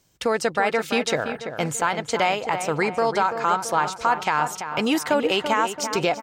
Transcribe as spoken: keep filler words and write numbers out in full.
towards a brighter, towards a brighter future. future. And sign up today at Cerebral dot com slash podcast and use code ACAST to get